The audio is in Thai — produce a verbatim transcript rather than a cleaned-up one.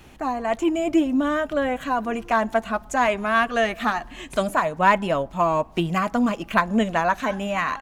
ตายแล้วที่นี่ดีมากเลยค่ะบริการประทับใจมากเลยค่ะสงสัยว่าเดี๋ยวพอปีหน้าต้องมาอีกครั้งหนึ่งแล้วล่ะค่ะเนี่ย